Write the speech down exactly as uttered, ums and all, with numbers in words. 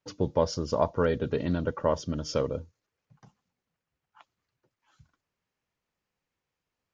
Multiple buses operated in and across Minnesota.